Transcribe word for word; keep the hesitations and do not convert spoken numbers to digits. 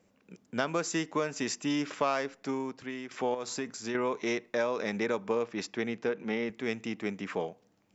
Number sequence is T five two three four six zero eight L and date of birth is twenty third May twenty twenty four.